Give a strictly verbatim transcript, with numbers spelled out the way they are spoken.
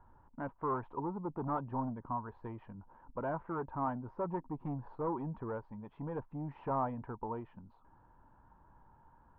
At first, Elizabeth did not join in the conversation, but after a time the subject became so interesting that she made a few shy interpolations.